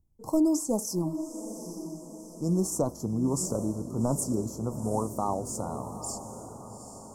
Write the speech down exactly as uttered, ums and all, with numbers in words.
Prononciation. In this section, we will study the pronunciation of more vowel sounds.